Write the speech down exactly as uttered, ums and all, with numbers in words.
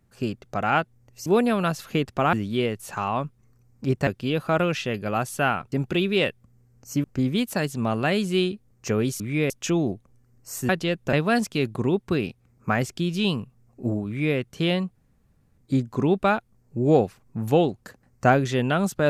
хит-парад. Сегодня у нас в хит-параде Е Цао. И такие хорошие голоса. Всем привет! Певица из Малайзии Джойс Юэ Чжу. Кстати, тайванские группы Майский день, У Юэ Тен и группа Wolf, Волк. Также нам спел